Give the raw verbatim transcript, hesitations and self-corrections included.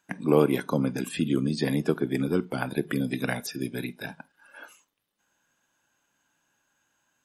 gloria come del Figlio unigenito che viene dal Padre, pieno di grazia e di verità.